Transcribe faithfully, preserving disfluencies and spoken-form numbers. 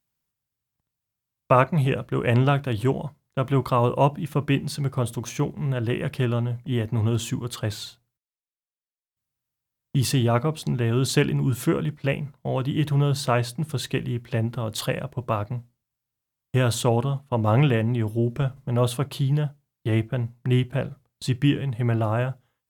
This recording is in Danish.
Bakken her blev anlagt af jord, der blev gravet op i forbindelse med konstruktionen af lagerkældrene i atten syvogtres. I C Jacobsen lavede selv en udførlig plan over de et hundrede og seksten forskellige planter og træer på bakken. Her er sorter fra mange lande i Europa, men også fra Kina, Japan, Nepal, Sibirien, Himalaya,